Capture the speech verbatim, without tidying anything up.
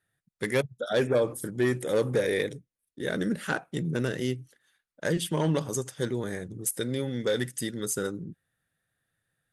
بجد عايز اقعد في البيت اربي عيال. يعني من حقي ان انا ايه، اعيش معاهم لحظات حلوة، يعني مستنيهم بقالي كتير مثلا.